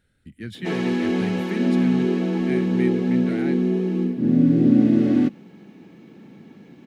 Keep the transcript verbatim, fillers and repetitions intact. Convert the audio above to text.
Jeg siger ikke, at der ikke findes handel, øh, men, men der er